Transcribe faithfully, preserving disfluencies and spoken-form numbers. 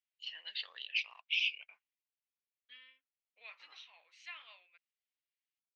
前的时候也是老师。嗯，哇，真的好像啊，我们